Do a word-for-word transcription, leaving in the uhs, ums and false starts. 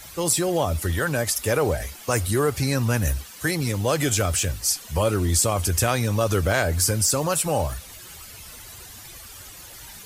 Those you'll want for your next getaway, like European linen, premium luggage options, buttery soft Italian leather bags, and so much more.